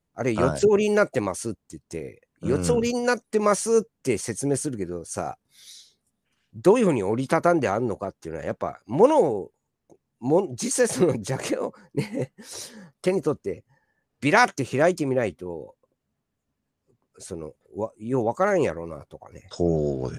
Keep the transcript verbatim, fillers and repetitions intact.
あれ、四つ折りになってますって言って、はい、四つ折りになってますって説明するけどさ、うん、どういうふうに折りたたんであんのかっていうのは、やっぱ、物を、も実際そのジャケをね、手に取って、ビラって開いてみないと、その、わようわからんやろうなとかね。そうで